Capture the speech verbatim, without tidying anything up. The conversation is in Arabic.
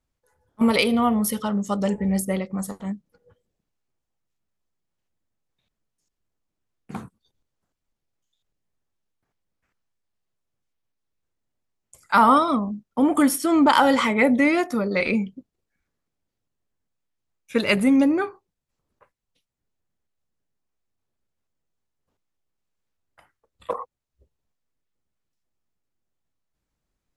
امال ايه نوع الموسيقى المفضل بالنسبة لك مثلا؟ اه، ام كلثوم بقى والحاجات ديت ولا ايه؟ في القديم منه.